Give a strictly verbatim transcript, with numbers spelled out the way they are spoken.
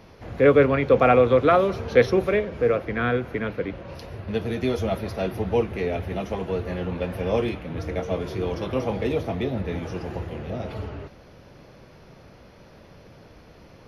Creo que es bonito para los dos lados, se sufre, pero al final, final feliz. En definitiva es una fiesta del fútbol que al final solo puede tener un vencedor y que en este caso habéis sido vosotros, aunque ellos también han tenido sus oportunidades.